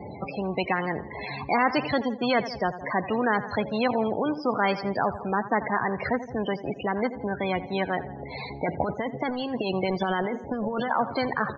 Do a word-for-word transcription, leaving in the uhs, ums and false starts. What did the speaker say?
begangen. Er hatte kritisiert, dass Kadunas Regierung unzureichend auf Massaker an Christen durch Islamisten reagiere. Der Prozesstermin gegen den Journalisten wurde auf den